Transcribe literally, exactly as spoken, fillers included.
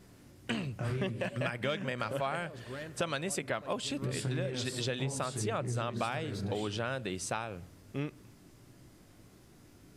Magog, même affaire. Tu sais, à un moment donné, c'est comme, oh shit, là, je, je l'ai senti en disant bye aux gens des salles. Mm.